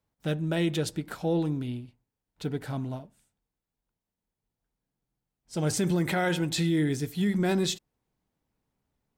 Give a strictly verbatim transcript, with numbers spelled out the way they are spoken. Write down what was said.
that may just be calling me to become love. So my simple encouragement to you is, if you manage